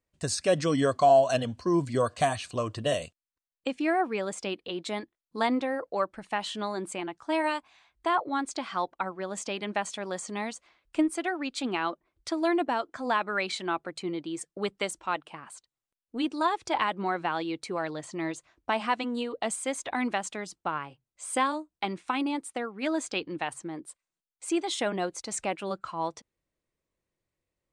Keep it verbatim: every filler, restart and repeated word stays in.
to schedule your call and improve your cash flow today. If you're a real estate agent, lender, or professional in Santa Clara that wants to help our real estate investor listeners, consider reaching out to learn about collaboration opportunities with this podcast. We'd love to add more value to our listeners by having you assist our investors buy, sell, and finance their real estate investments. See the show notes to schedule a call to